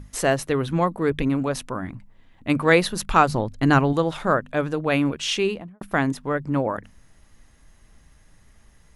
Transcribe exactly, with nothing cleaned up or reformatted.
says there was more grouping and whispering, and Grace was puzzled and not a little hurt over the way in which she and her friends were ignored.